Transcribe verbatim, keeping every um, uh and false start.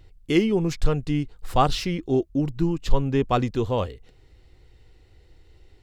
এই অনুষ্ঠানটি ফার্সি ও উর্দু ছন্দে পালিত হয়।